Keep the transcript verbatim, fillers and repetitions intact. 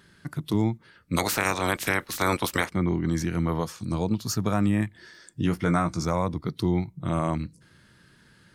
Като много се радваме, че последното успяхме да организираме в Народното събрание и в пленарната зала, докато а,